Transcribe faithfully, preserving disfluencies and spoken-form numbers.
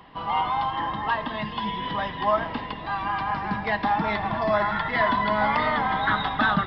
Life ain't easy, playboy. You got to play it as hard as you dare, you know what I mean? I'm about